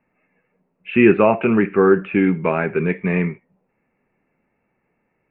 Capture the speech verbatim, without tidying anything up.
She is often referred to by the nickname